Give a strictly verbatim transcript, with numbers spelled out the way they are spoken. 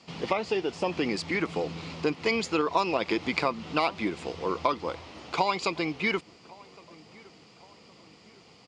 If I say that something is beautiful, then things that are unlike it become not beautiful or ugly. Calling something beautiful